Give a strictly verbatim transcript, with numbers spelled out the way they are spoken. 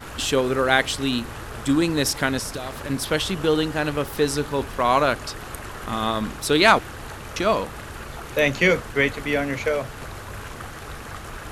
show that are actually doing this kind of stuff, and especially building kind of a physical product. Um, so yeah, Joe. Thank you. Great to be on your show.